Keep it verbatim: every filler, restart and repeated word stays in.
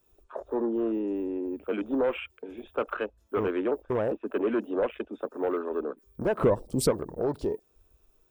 premier, enfin, le dimanche juste après le mmh. réveillon. Ouais. Et cette année, le dimanche, c'est tout simplement le jour de Noël. D'accord, tout simplement. Ok.